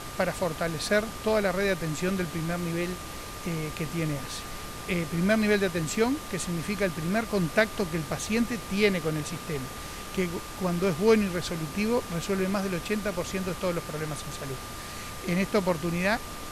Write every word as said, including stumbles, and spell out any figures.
para fortalecer toda la red de atención del primer nivel eh, que tiene A C E. Eh, primer nivel de atención, que significa el primer contacto que el paciente tiene con el sistema, que cuando es bueno y resolutivo resuelve más del ochenta por ciento de todos los problemas en salud. En esta oportunidad